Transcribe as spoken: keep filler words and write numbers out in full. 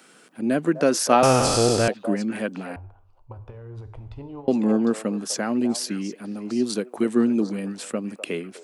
And never does silence hold that grim headland. But there is a continual murmur from the sounding sea and the leaves that quiver in the winds from the cave.